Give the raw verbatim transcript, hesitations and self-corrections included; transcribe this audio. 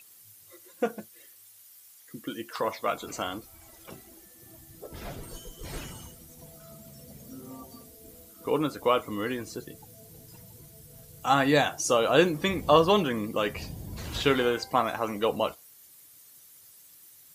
Completely crushed Ratchet's hand. Coordinates acquired from Meridian City. Ah, yeah. So I didn't think. I was wondering, like, surely this planet hasn't got much